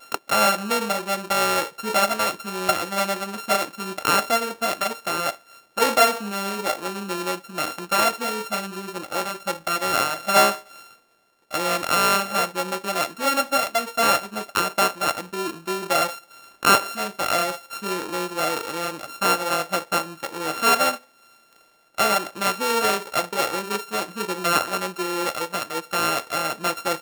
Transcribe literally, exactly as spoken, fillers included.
um, mid-November two thousand nineteen, and then on November seventeenth, after the plant-based summit, we both knew that we needed to make some dietary changes in order to better our health. And I had been looking at doing a plant-based diet because I thought that would be the best option for us to lose weight and solve a lot of health problems that we were having. Um, now he was a bit resistant. He did not want to do a plant-based diet uh, much less